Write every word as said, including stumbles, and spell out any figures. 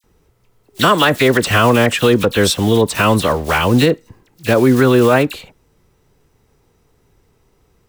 Not my favorite town, actually, but there's some little towns around it that we really like.